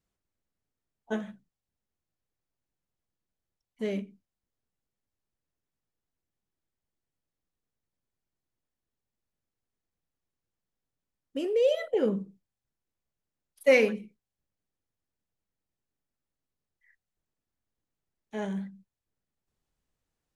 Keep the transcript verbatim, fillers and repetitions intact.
Ah, sei. Menino! Sei. Ah,